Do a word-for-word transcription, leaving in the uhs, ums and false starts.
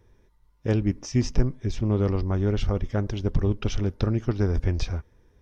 Elbit Systems es uno de los mayores fabricantes de productos electrónicos de defensa.